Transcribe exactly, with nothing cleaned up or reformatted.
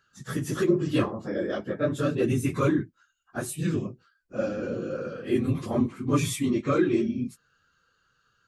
C'est très, c'est très compliqué. Hein. Enfin, il y a plein de choses, il y a des écoles à suivre. Euh, et donc, moi, je suis une école et